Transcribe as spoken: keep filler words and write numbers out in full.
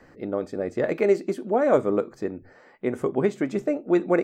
in nineteen eighty-eight. Again, is, is way overlooked in, in football history. Do you think with, when it